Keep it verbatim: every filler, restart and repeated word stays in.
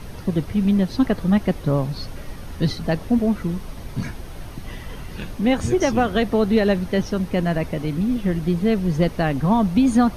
depuis mille neuf cent quatre-vingt-quatorze. Monsieur Dagron, bonjour. Merci, Merci. d'avoir répondu à l'invitation de Canal Académie. Je le disais, vous êtes un grand byzantin.